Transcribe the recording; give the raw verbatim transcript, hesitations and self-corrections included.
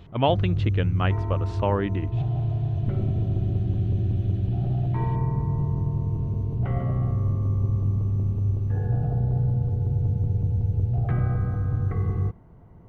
A molting chicken makes but a sorry dish.